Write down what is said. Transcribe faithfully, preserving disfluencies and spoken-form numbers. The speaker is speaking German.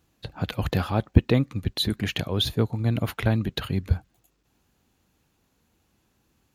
Hat auch der Rat Bedenken bezüglich der Auswirkungen auf Kleinbetriebe?